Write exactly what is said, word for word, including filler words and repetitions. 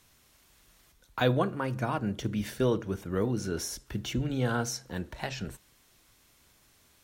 I want my garden to be filled with roses, petunias and passion.